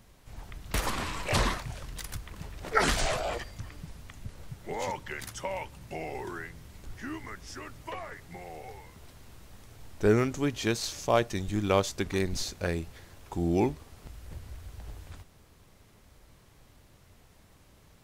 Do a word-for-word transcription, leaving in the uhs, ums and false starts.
Walk and talk boring. Humans should fight more. Didn't we just fight and you lost against a ghoul?